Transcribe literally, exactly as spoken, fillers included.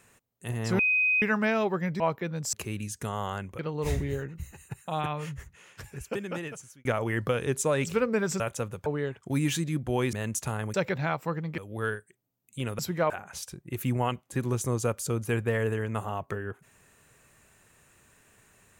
And so reader mail, we're going to do talk, and then Katie's gone. But get a little weird. um, it's been a minute since we got weird, but it's like... It's been a minute since that's of the weird. We usually do boys, men's time. Second half, we're going to get... We're, you know, that's we got fast. If you want to listen to those episodes, they're there. They're in the hopper.